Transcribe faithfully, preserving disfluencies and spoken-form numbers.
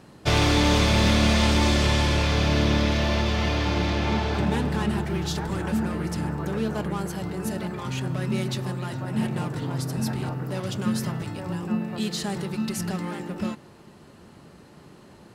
Mankind had reached a point of no return. The wheel that once had been set in motion by the age of enlightenment had now been lost in speed. There was no stopping it now. Each scientific discovery propelled